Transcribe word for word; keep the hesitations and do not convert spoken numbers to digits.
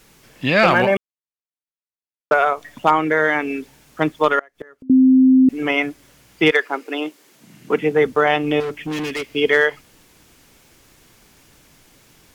Yeah. So my well, name is the founder and principal director of Maine Theater Company, which is a brand new community theater